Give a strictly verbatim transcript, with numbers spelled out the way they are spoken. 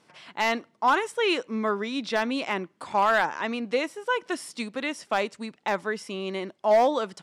And honestly, Marie, Jemmye, and Cara, I mean, this is like the stupidest fights we've ever seen in all of